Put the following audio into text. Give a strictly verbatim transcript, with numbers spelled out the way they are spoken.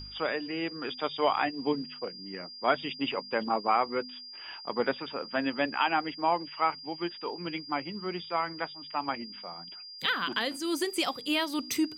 zu erleben, ist das so ein Wunsch von mir. Weiß ich nicht, ob der mal wahr wird. Aber das ist, wenn, wenn einer mich morgen fragt, wo willst du unbedingt mal hin, würde ich sagen, lass uns da mal hinfahren. Ah, also sind Sie auch eher so Typ